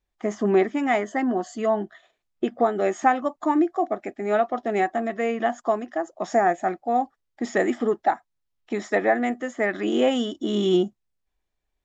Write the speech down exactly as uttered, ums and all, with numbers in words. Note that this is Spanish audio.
te sumergen a esa emoción. Y cuando es algo cómico, porque he tenido la oportunidad también de ir a las cómicas, o sea, es algo que usted disfruta, que usted realmente se ríe y, y,